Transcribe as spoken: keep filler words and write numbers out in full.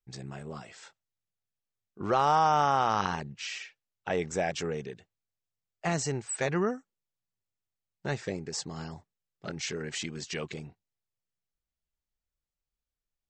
in my life. Raj, I exaggerated. As in Federer? I feigned a smile, unsure if she was joking.